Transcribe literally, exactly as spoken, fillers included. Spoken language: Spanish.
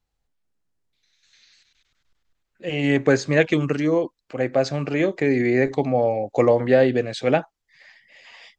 Eh, pues mira que un río, por ahí pasa un río que divide como Colombia y Venezuela.